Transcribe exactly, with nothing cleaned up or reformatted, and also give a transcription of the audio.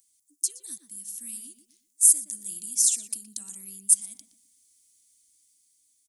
"Do not be afraid," said the lady, stroking Dotterine's head.